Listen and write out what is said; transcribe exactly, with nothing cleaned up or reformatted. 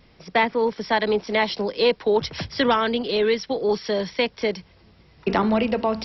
Battle for Saddam International Airport, surrounding areas were also affected. I'm worried about